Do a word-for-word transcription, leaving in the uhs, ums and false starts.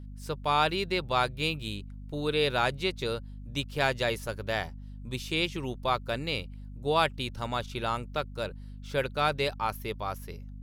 सपारी दे बागें गी पूरे राज्य च दिक्खेआ जाई सकदा ऐ, बशेश रूपा कन्नै गुवाहाटी थमां शिलांग तक्कर सड़का दे आस्सै-पास्सै।